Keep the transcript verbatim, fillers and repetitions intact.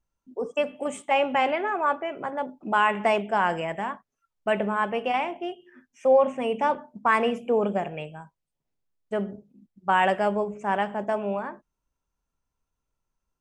उसके कुछ टाइम पहले ना वहां पे मतलब बाढ़ टाइप का आ गया था। बट वहां पे क्या है कि सोर्स नहीं था पानी स्टोर करने का। जब बाढ़ का वो सारा खत्म हुआ।